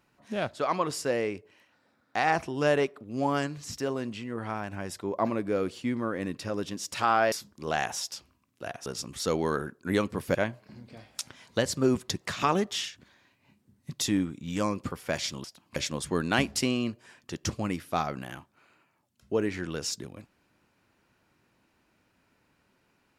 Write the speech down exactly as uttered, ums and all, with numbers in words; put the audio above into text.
Yeah. So I'm going to say athletic, one, still in junior high and high school. I'm going to go humor and intelligence, ties, last. Last. So we're young professional. Okay. okay. Let's move to college, to young professionals. Professionals. We're nineteen to twenty-five now. What is your list doing?